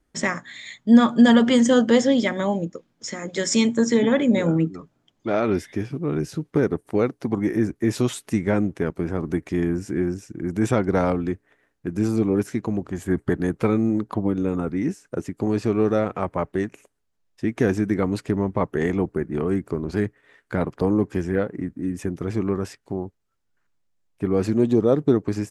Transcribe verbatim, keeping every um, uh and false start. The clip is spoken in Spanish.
O sea, no, no lo pienso dos veces y ya me vomito. O sea, yo siento ese olor y me vomito. Claro, claro, es que eso no es súper fuerte porque es, es hostigante a pesar de que es, es, es desagradable. Es de esos olores que como que se penetran como en la nariz, así como ese olor a, a papel, sí, que a veces digamos queman papel o periódico, no sé, cartón, lo que sea, y, y se entra ese olor así como que lo hace uno llorar, pero pues es